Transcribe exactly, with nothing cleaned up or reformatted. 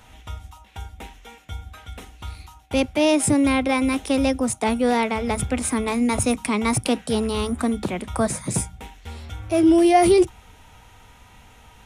Pepe es una rana que le gusta ayudar a las personas más cercanas que tiene a encontrar cosas. Es muy ágil.